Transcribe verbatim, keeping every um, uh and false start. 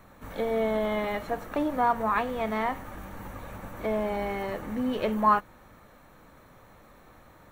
ففي قيمة معينة بالماركة.